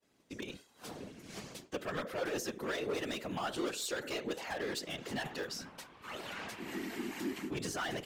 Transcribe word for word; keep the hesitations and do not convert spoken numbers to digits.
P C B. The Permaproto is a great way to make a modular circuit with headers and connectors. We designed the